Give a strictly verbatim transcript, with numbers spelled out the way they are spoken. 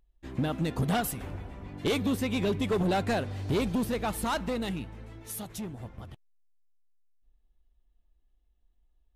मैं अपने खुदा से एक दूसरे की गलती को भुलाकर एक दूसरे का साथ देना ही सच्ची मोहब्बत है।